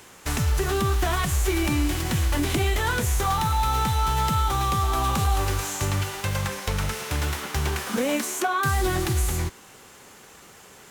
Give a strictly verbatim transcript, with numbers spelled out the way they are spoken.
Through the sea and hidden souls, great silence.